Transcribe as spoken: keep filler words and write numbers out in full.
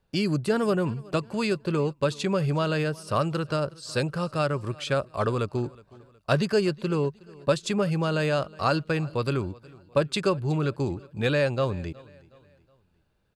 ఈ ఉద్యానవనం తక్కువ ఎత్తులో పశ్చిమ హిమాలయ సాంద్రత శంఖాకార వృక్ష అడవులకు, అధిక ఎత్తులో పశ్చిమ హిమాలయ ఆల్పైన్ పొదలు పచ్చిక భూములకు నిలయంగా ఉంది.